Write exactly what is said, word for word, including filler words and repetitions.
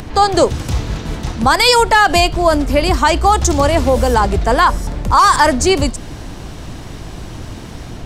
ಮತ್ತೊಂದು ಮನೆಯೂಟ ಬೇಕು ಅಂತ ಹೇಳಿ ಹೈಕೋರ್ಟ್ ಮೊರೆ ಹೋಗಲಾಗಿತ್ತಲ್ಲ, ಆ ಅರ್ಜಿ